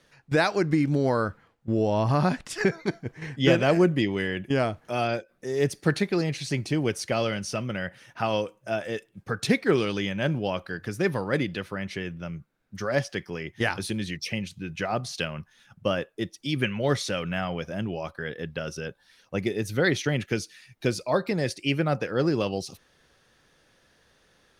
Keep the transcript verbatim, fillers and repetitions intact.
That would be more what? Yeah, that would be weird. Yeah. Uh, it's particularly interesting too with Scholar and Summoner, how uh, it particularly in Endwalker, because they've already differentiated them drastically. Yeah. As soon as you change the job stone, but it's even more so now with Endwalker. It, it does it like it, it's very strange because because Arcanist, even at the early levels,